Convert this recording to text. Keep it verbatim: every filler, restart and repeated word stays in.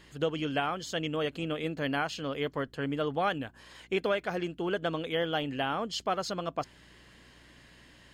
F W Lounge sa Ninoy Aquino International Airport Terminal one. Ito ay kahalintulad ng mga airline lounge para sa mga pas